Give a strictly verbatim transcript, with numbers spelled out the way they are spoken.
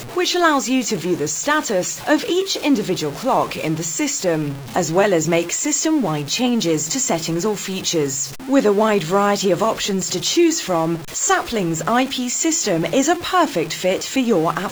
which allows you to view the status of each individual clock in the system, as well as make system-wide changes to settings or features. With a wide variety of options to choose from, Sapling's I P system is a perfect fit for your application.